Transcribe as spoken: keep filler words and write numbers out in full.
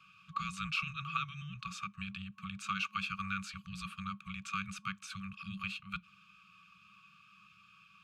Wir sind schon in Halbemond, das hat mir die Polizeisprecherin Nancy Rose von der Polizeiinspektion Aurich